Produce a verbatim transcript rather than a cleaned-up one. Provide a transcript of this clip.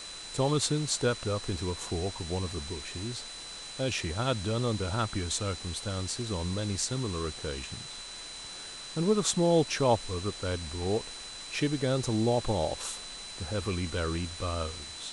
Thomasin stepped up into a fork of one of the bushes, as she had done under happier circumstances on many similar occasions, and with a small chopper that they'd brought, she began to lop off the heavily buried boughs.